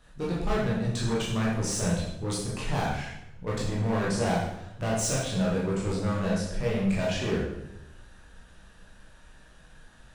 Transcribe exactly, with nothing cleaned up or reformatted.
The compartment into which Mike was sent was the cash, or to be more exact, that section of it which was known as paying cashier.